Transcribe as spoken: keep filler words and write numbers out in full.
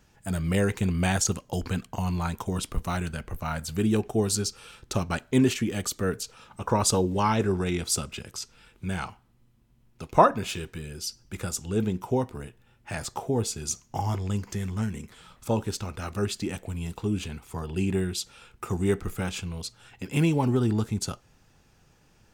an American massive open online course provider that provides video courses taught by industry experts across a wide array of subjects. Now, the partnership is because Living Corporate has courses on LinkedIn Learning focused on diversity, equity, and inclusion for leaders, career professionals, and anyone really looking to